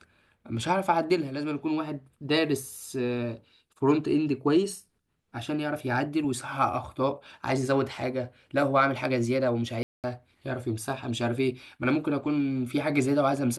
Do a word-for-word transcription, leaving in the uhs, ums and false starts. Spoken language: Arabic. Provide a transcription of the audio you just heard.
مش هاعرف اعدلها، لازم يكون واحد دارس فرونت اند كويس عشان يعرف يعدل ويصحح اخطاء. عايز يزود حاجه، لا هو عامل حاجه زياده ومش عايزها، يعرف يمسحها، مش عارف ايه. ما انا ممكن اكون في حاجه زياده وعايز امسحها